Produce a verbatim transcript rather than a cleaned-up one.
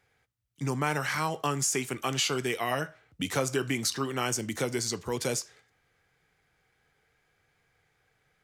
no matter how unsafe and unsure they are, because they're being scrutinized and because this is a protest,